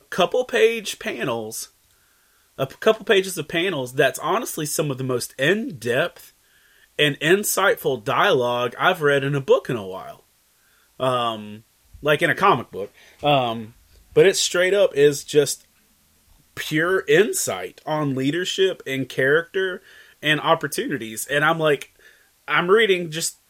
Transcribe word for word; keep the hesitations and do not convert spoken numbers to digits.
couple page panels, a couple pages of panels that's honestly some of the most in-depth and insightful dialogue I've read in a book in a while. Um, like in a comic book. Um, but it straight up is just pure insight on leadership and character and opportunities. And I'm like, I'm reading just